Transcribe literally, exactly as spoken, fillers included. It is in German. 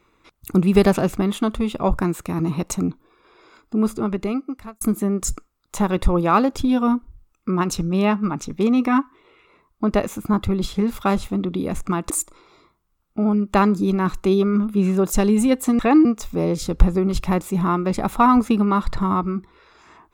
Und wie wir das als Menschen natürlich auch ganz gerne hätten. Du musst immer bedenken, Katzen sind territoriale Tiere, manche mehr, manche weniger. Und da ist es natürlich hilfreich, wenn du die erstmal testest und dann je nachdem, wie sie sozialisiert sind, welche Persönlichkeit sie haben, welche Erfahrungen sie gemacht haben,